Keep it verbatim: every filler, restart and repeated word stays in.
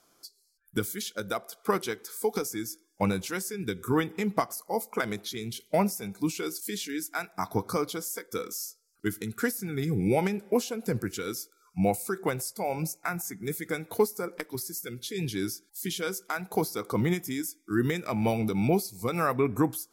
The Fish Adapt project focuses on addressing the growing impacts of climate change on Saint Lucia's fisheries and aquaculture sectors. With increasingly warming ocean temperatures, more frequent storms, and significant coastal ecosystem changes, fishers and coastal communities remain among the most vulnerable groups